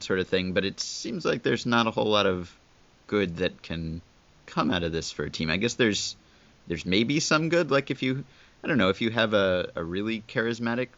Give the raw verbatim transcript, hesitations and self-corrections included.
sort of thing, but it seems like there's not a whole lot of good that can come out of this for a team. I guess there's there's maybe some good, like if you, I don't know, if you have a, a really charismatic